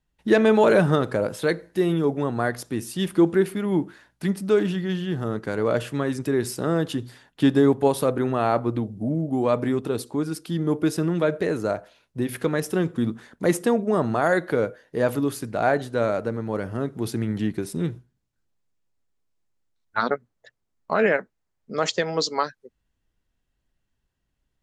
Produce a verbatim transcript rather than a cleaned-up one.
E a memória RAM, cara? Será que tem alguma marca específica? Eu prefiro trinta e dois gigas de RAM, cara. Eu acho mais interessante, que daí eu posso abrir uma aba do Google, abrir outras coisas que meu P C não vai pesar. Daí fica mais tranquilo. Mas tem alguma marca, é a velocidade da, da memória RAM que você me indica assim? Claro. Olha, nós temos marcas